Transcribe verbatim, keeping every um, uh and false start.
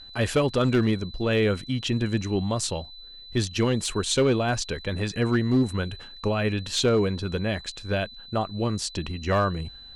I felt under me the play of each individual muscle. His joints were so elastic, and his every movement glided so into the next, that not once did he jar me.